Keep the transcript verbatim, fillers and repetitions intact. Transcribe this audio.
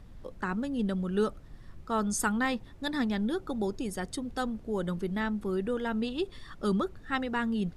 tám mươi nghìn đồng một lượng. Còn sáng nay, Ngân hàng Nhà nước công bố tỷ giá trung tâm của đồng Việt Nam với đô la Mỹ ở mức hai mươi ba nghìn